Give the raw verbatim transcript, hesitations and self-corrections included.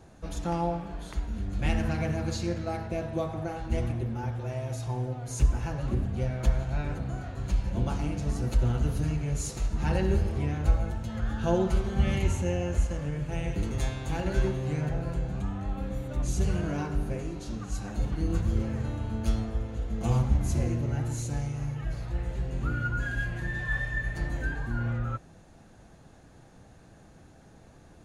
Stones. Man, if I could have a shirt like that, walk around naked in my glass home, sing my hallelujah. All my angels have gone to Vegas, hallelujah. Holding aces in her hand, hallelujah. Singing rock of ages, hallelujah. On the table at the sand.